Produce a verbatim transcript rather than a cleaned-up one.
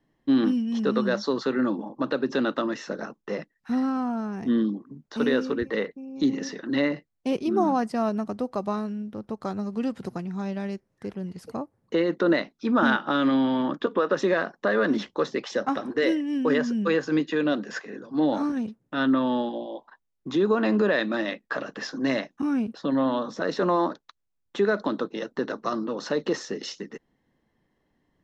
ううん、人とんうん。合奏するのもまた別な楽しさがあって、はうん、ーい。それはそれでいいですえー、よね。え、今うん。はじゃあ、なんかどっかバンドとか、なんかグループとかに入られてるんですか？えっとね、はい。今、あの、ちょっと私が台湾に引っはい。越してきちゃったんあ、うんで、おやす、おうんうんうん。休み中なんですけれども、はい。あの、じゅうごねんぐらい前からですね、はい。その最初の中学校の時やってたバンドを再結成してて、